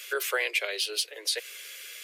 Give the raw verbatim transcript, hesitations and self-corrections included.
franchises and